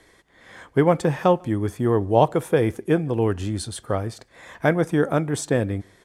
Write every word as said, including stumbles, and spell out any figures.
We want to help you with your walk of faith in the Lord Jesus Christ and with your understanding